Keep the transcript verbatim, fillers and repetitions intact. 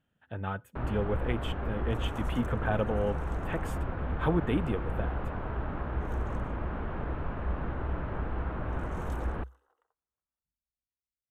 and not deal with H, uh, H T T P compatible text? How would they deal with that?